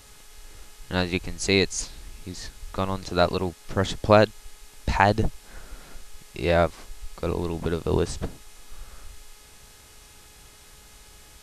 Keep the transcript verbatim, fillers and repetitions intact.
And as you can see, it's he's gone onto that little pressure pad. Pad. Yeah, I've got a little bit of a lisp.